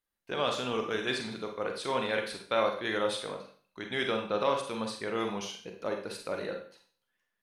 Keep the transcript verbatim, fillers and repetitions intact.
Tema sõnul olid esimesed operatsiooni järgsed päevad kõige raskemad, kuid nüüd on ta taastumas ja rõõmus, et aitas Talijat.